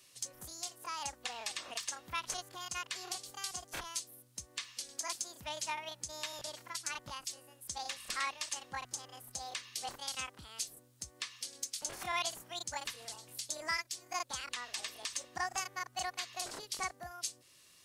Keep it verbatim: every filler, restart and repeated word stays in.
See inside a flare, critical fractures cannot even stand a chance. Plus these rays are emitted from hot gases in space, harder than what can escape within our pants. The shortest frequency lengths belong to the gamma rays. If you blow them up, it'll make a huge kaboom.